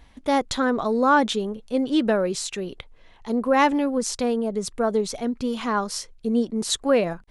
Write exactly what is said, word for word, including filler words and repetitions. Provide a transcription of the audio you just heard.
at that time a lodging in Ebury Street, and Gravener was staying at his brother's empty house in Eaton Square.